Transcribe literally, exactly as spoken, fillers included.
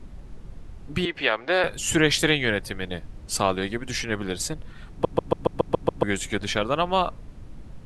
B P M'de süreçlerin yönetimini sağlıyor gibi düşünebilirsin. Gözüküyor dışarıdan ama